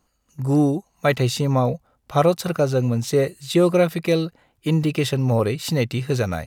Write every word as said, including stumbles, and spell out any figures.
गु मायथाइसिमाव भारत सोरखारजों मोनसे जिअ'ग्राफिकेल इन्डिकेशन महरै सिनायथि होजानाय।